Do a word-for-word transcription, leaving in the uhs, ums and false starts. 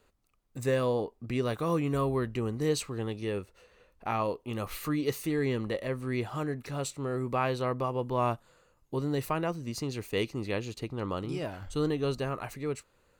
they'll be like, oh, you know, we're doing this. We're going to give out, you know, free Ethereum to every hundred customer who buys our blah, blah, blah. Well, then they find out that these things are fake and these guys are just taking their money. Yeah. So then it goes down. I forget which